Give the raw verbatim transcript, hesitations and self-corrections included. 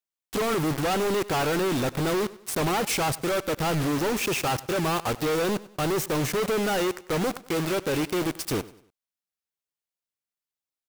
ત્રણ વિદ્વાનોને કારણે લખનઉ સમાજશાસ્ત્ર તથા નૃવંશશાસ્ત્રમાં અધ્યયન અને સંશોધનના એક પ્રમુખ કેન્દ્ર તરીકે વિકસ્યું.